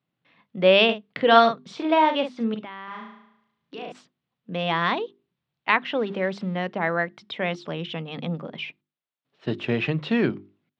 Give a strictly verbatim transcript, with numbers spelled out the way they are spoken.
네, 그럼 실례하겠습니다. Yes. May I? Actually, there's no direct translation in English. Situation two.